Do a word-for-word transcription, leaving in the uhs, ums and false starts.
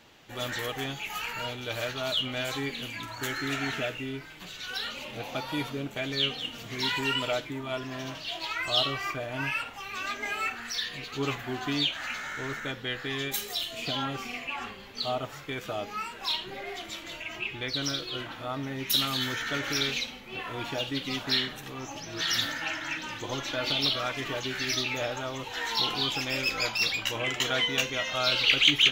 बंद हो रही हैं। लिहाजा मेरी बेटी की शादी पच्चीस दिन पहले हुई थी मराठीवाल में। आरफ सैन उर्फ बूटी और उसके बेटे शम्स आरफ के साथ, लेकिन हमने इतना मुश्किल से शादी की थी, बहुत पैसा लगा के शादी की थी। लिहाजा वो उसने बहुत बुरा किया कि आज पच्चीस